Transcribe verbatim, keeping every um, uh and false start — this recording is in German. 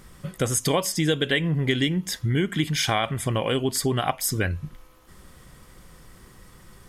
dass es trotz dieser Bedenken gelingt, möglichen Schaden von der Eurozone abzuwenden.